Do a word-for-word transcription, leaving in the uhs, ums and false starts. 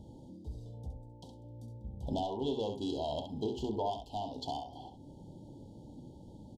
And now rid of the uh, butcher block countertop.